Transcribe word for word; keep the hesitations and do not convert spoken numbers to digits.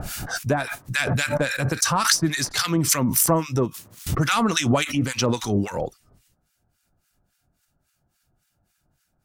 that that that that, that the toxin is coming from from the predominantly white evangelical world.